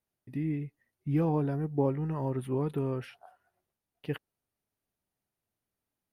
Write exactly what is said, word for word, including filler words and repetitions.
دیدی یه عالمه بالون آرزوها داشت که